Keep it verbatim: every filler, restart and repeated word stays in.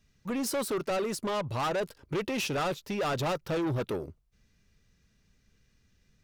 ઓગણીસો સુડતાલીસમાં ભારત બ્રિટિશ રાજથી આઝાદ થયું હતું.